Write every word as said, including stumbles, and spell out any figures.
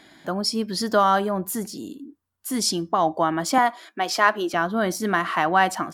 东西不是都要用自己自行报关吗？现在买虾皮，假如说你是买海外厂